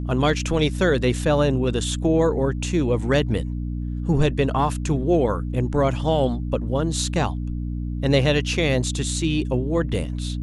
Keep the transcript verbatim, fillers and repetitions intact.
On March twenty-third, they fell in with a score or two of Redmen, who had been off to war and brought home but one scalp, and they had a chance to see a war dance.